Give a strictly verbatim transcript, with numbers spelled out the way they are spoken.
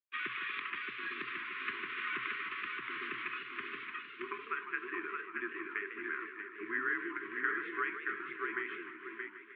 We were able to compare the strength of this formation